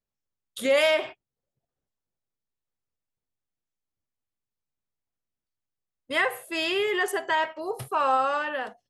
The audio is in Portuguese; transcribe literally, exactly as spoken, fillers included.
Quê? Minha filha, você tá é por fora.